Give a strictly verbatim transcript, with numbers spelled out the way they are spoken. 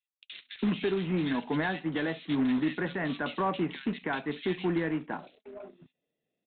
Il perugino, come altri dialetti umidi, presenta proprie spiccate peculiarità.